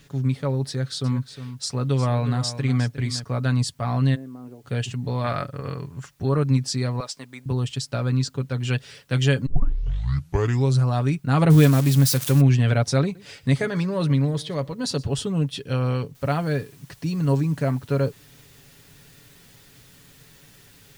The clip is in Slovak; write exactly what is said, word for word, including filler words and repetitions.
v Michalovciach som sledoval na streame pri skladaní spálne. Manželka ešte bola v pôrodnici a vlastne byt bolo ešte stavenisko, takže, takže vyparilo z hlavy. Navrhujem, aby sme sa k tomu už nevracali. Nechajme minulosť minulosťou a poďme sa posunúť práve k tým novinkám, ktoré